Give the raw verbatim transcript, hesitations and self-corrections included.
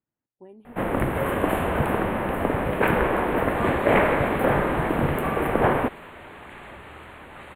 when he